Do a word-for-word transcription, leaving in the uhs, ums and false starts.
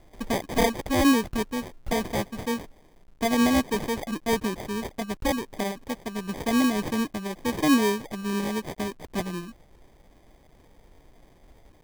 that red-tail newspapers, post offices, beneficiaries, and agencies as a public character for the dissemination of official news of the United States government.